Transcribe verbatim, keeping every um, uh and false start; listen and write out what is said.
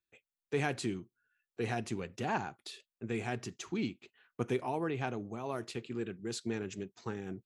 They had to, they had to adapt and they had to tweak, but they already had a well-articulated risk management plan